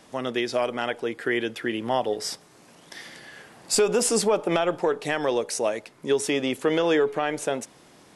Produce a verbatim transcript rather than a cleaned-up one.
one of these automatically created three D models. So this is what the Matterport camera looks like. You'll see the familiar PrimeSense